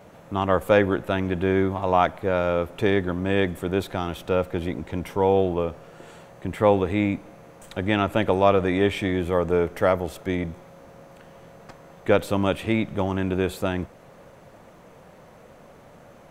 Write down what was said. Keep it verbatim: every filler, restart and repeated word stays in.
Not our favorite thing to do. I like uh, TIG or MIG for this kind of stuff because you can control the, control the heat. Again, I think a lot of the issues are the travel speed. Got so much heat going into this thing.